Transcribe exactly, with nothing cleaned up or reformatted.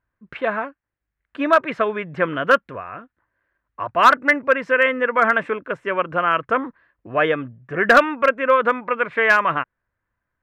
भ्यः किमपि सौविध्यं न दत्त्वा अपार्ट्मेण्ट् परिसरे निर्वहणशुल्कस्य वर्धनार्थं वयं दृढं प्रतिरोधं प्रदर्शयामः।